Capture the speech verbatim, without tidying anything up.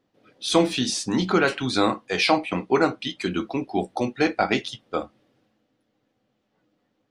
Son fils Nicolas Touzin est champion olympique de concours complet par équipes.